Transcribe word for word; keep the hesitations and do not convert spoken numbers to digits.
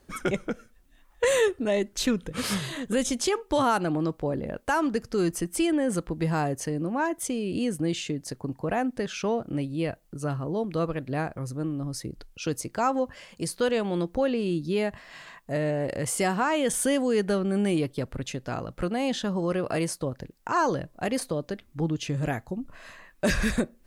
Навіть чути. Значить, чим погана монополія? Там диктуються ціни, запобігаються інновації і знищуються конкуренти, що не є загалом добре для розвиненого світу. Що цікаво, історія монополії є, е, сягає сивої давнини, як я прочитала. Про неї ще говорив Арістотель. Але Арістотель, будучи греком,